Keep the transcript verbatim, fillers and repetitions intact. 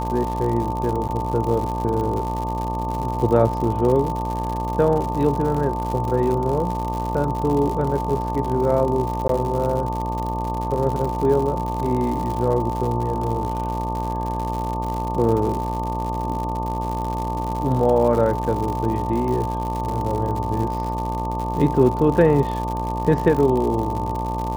deixei de ter um computador que rodasse o jogo, então e ultimamente comprei um novo, portanto ando a conseguir jogá-lo de forma, de forma tranquila e jogo pelo menos uh, uma hora a cada dois dias, mais ou menos isso. E tu, tu tens, sem ser o,